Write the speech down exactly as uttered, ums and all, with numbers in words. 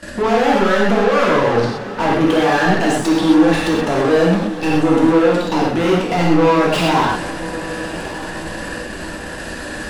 Wherever in the world, I began as Dickie lifted the lid and revealed a big Angora cat.